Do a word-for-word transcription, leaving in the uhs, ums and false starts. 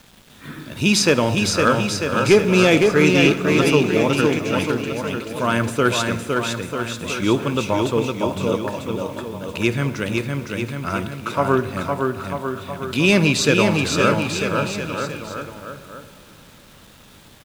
And he said unto he said, her, he said, Give me, I pray thee, a little water to drink, for I am thirsty. I am thirsty. And she opened the bottle of milk, gave him drink, gave him drink, and covered him. Covered him. Again he said unto her,